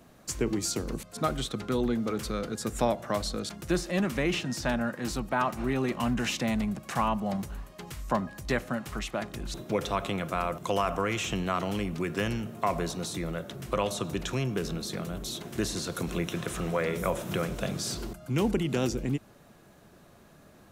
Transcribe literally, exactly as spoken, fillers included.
that we serve. It's not just a building, but it's a, it's a thought process. This Innovation Center is about really understanding the problem from different perspectives. We're talking about collaboration not only within our business unit, but also between business units. This is a completely different way of doing things. Nobody does any